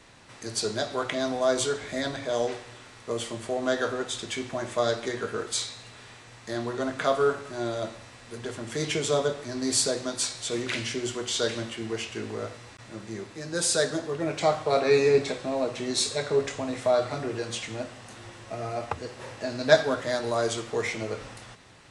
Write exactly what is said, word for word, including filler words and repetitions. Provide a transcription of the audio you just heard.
It's a network analyzer, handheld, goes from four megahertz to two point five gigahertz. And we're going to cover uh, the different features of it in these segments, so you can choose which segment you wish to uh, view. In this segment, we're going to talk about A E A Technologies' Echo twenty-five hundred instrument uh, and the network analyzer portion of it.